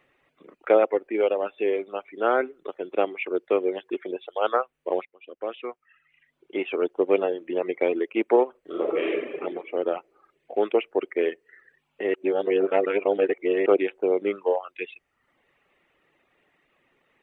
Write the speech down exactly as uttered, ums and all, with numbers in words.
cada partido ahora va a ser una final, nos centramos sobre todo en este fin de semana, vamos paso a paso y sobre todo en la dinámica del equipo, lo que estamos ahora juntos porque eh, llevamos ya una breve de que historia este domingo antes